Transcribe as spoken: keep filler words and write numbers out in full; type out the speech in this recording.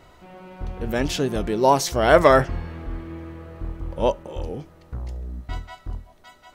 Eventually they'll be lost forever. Uh-oh.